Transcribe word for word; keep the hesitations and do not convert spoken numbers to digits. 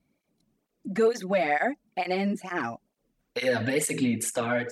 goes where and ends how? Yeah, basically it starts